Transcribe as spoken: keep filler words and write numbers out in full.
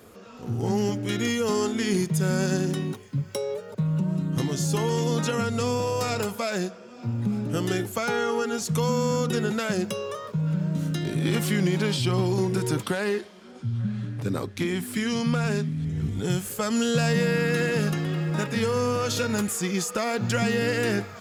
Won't be the only time. I'm a soldier, I know how to fight. I make fire when it's cold in the night. If you need a shoulder to cry, then I'll give you mine. And if I'm lying, let the ocean and sea start drying.